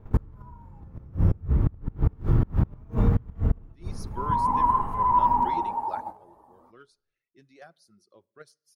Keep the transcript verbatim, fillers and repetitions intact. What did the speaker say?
These birds differ from non-breeding black-billed warblers in the absence of breast